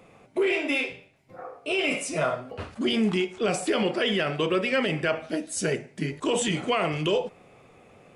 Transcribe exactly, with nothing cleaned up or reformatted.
Quindi iniziamo. Quindi la stiamo tagliando praticamente a pezzetti, così quando